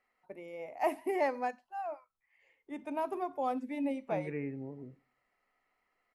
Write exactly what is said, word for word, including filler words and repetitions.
अरे अरे मतलब इतना तो मैं पहुंच भी नहीं पाई। अंग्रेज मूवी।